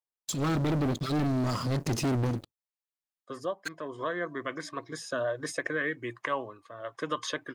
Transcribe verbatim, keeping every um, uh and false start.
صغير برضه بتعلم حاجات كتير برضه. بالظبط، انت وصغير بيبقى جسمك لسه لسه كده ايه بيتكون، فبتقدر تشكل